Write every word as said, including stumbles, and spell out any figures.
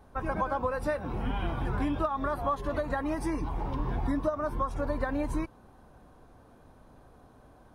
একটা কথা বলেছেন, কিন্তু আমরা স্পষ্টতই জানিয়েছি কিন্তু আমরা স্পষ্টতই জানিয়েছি